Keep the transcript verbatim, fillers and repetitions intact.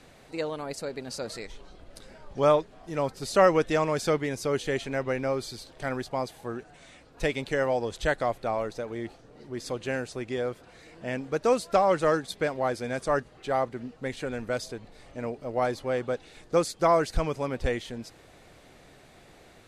the Illinois Soybean Association? Well, you know, to start with, the Illinois Soybean Association, everybody knows, is kind of responsible for taking care of all those checkoff dollars that we, we so generously give. And but those dollars are spent wisely, and that's our job to make sure they're invested in a, a wise way. But those dollars come with limitations.